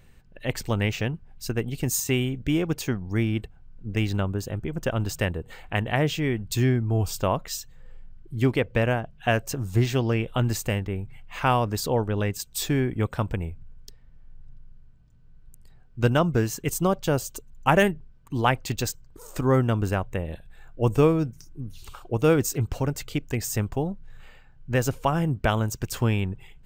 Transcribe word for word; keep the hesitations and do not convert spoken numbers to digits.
explanation so that you can see, be able to read these numbers and be able to understand it. And as you do more stocks, you'll get better at visually understanding how this all relates to your company. The numbers, it's not just, I don't like to just throw numbers out there. Although, although it's important to keep things simple, there's a fine balance between